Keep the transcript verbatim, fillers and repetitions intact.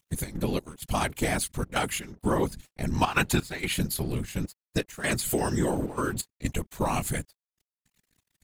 Everything delivers podcast production, growth, and monetization solutions that transform your words into profit.